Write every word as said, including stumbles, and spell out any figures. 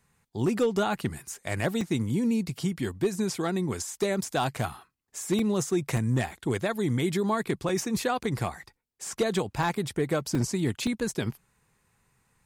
Legal documents and everything you need to keep your business running with Stamps dot com. Seamlessly connect with every major marketplace and shopping cart. Schedule package pickups and see your cheapest and